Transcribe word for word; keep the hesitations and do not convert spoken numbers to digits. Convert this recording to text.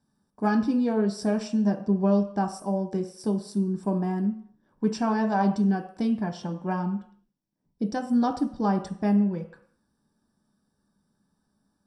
Granting your assertion that the world does all this so soon for man, which however I do not think I shall grant, it does not apply to Benwick.